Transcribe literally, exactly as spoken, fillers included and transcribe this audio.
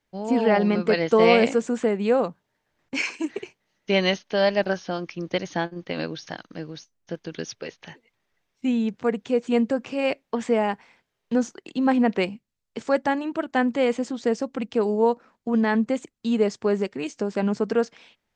si Oh, me realmente todo eso parece, sucedió. tienes toda la razón, qué interesante, me gusta, me gusta tu respuesta. Sí, porque siento que, o sea, nos, imagínate, fue tan importante ese suceso porque hubo un antes y después de Cristo. O sea, nosotros